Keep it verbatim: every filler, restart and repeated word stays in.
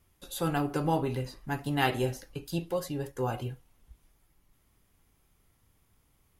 son automóviles, maquinarias, equipos y vestuario.